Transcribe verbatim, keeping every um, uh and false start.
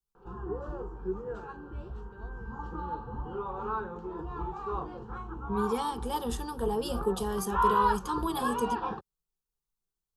Mirá, claro, yo nunca la había escuchado esa, pero están buenas este tipo.